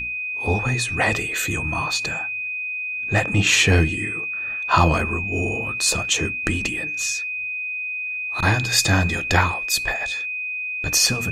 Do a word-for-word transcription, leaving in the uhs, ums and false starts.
always ready for your master. Let me show you how I reward such obedience. I understand your doubts, pet, but Silver